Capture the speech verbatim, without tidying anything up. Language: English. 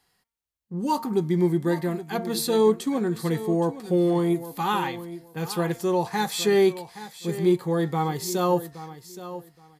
Welcome to B-Movie Breakdown, episode two twenty-four point five. That's right, it's a little half shake with me, Corey, by myself.